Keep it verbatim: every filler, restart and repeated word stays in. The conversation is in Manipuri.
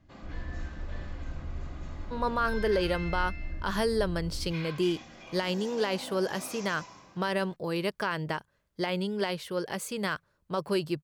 ꯃꯃꯥꯡꯗ ꯂꯩꯔꯝꯕ ꯑꯍꯜ ꯂꯃꯟꯁꯤꯡꯅꯗꯤ ꯂꯥꯏꯅꯤꯡ ꯂꯥꯏꯁꯣꯜ ꯑꯁꯤꯅ ꯃꯔꯝ ꯑꯣꯏꯔꯀꯥꯟꯗ ꯂꯥꯏꯅꯤꯡ ꯂꯥꯏꯁꯣꯜ ꯑꯁꯤꯅ ꯃꯈꯣꯏꯒꯤ